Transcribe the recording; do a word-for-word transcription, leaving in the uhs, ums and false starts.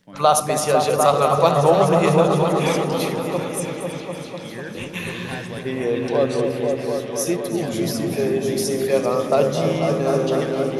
Kelas spesial Syed Sahlan apa? Romo dia. Et moi, c'est tout. Je sais faire un tagine.